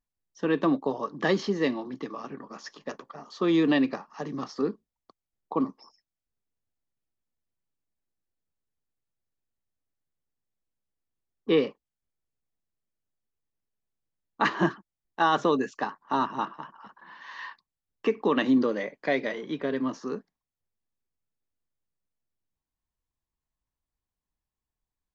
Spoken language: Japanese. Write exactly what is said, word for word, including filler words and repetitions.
それともこう大自然を見て回るのが好きかとか、そういう何かあります？この、ええ。ああ、そうですか。はあ、はあはあ、結構な頻度で海外行かれます？